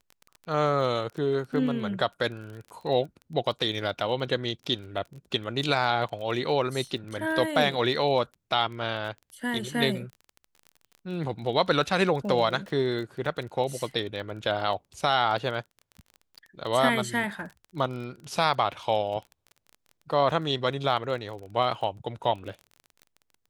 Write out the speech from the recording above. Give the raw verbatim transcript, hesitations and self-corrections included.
เออคือคืออืมันเหมือนกับมเป็นโค้กปกตินี่แหละแต่ว่ามันจะมีกลิ่นแบบกลิ่นวานิลลาของโอริโอแล้วมีกลิ่นเหมือนใช่ตัวแป้งโอริโอตามมาใช่ใช่อีกนิดนึงอืมผมผมว่าเป็นรสชาติที่ลงโตัวนะคือหคือถ้าเป็นโค้กปกติเนี่ยมันจะออกซ่าใช่ไหมแต่ว่าใช่มันใช่ค่ะมันซ่าบาดคอก็ถ้ามีวานิลลามาด้วยเนี่ยผมว่าหอมกลมกล่อมเลย